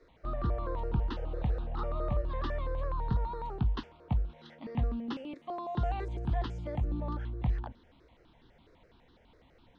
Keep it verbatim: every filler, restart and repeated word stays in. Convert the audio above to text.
And no need for words, it's just more.